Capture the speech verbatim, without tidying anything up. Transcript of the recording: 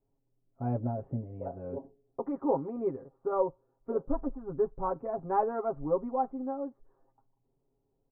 I have not seen any of those. Okay, cool. Me neither. So, for the purposes of this podcast, neither of us will be watching those.